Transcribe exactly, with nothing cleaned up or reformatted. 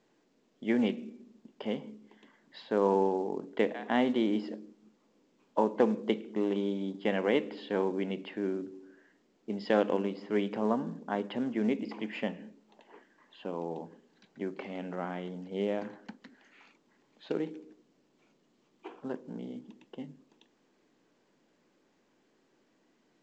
unit. Okay, so the I D is automatically generated, so we need to insert only three column: item, unit, description. So you can write in here, sorry, let me again.